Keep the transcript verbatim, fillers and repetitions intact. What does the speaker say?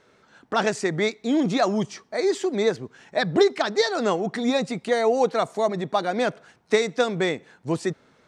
para receber em um dia útil. É isso mesmo. É brincadeira ou não? O cliente quer outra forma de pagamento? Tem também. Você